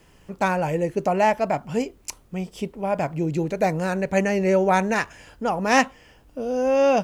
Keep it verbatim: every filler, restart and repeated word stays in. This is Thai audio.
น้ำตาไหลเลยคือตอนแรกก็แบบเฮ้ยไม่คิดว่าแบบอยู่ๆจะแต่งงานในภายในเร็ววันน่ะนึกออกไหมเออ